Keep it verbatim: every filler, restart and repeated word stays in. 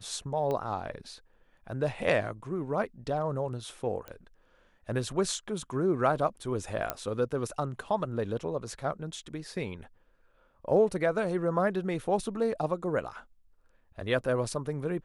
small eyes, and the hair grew right down on his forehead, and his whiskers grew right up to his hair, so that there was uncommonly little of his countenance to be seen. Altogether he reminded me forcibly of a gorilla, and yet there was something very